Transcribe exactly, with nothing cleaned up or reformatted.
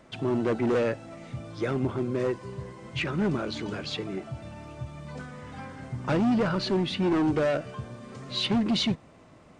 Osman'da bile ya Muhammed canım arzular seni. Ali ile Hasan Hüseyin onda sevgisi